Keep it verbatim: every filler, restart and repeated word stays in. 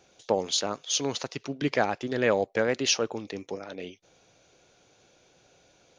Sponsa sono stati pubblicati nelle opere dei suoi contemporanei.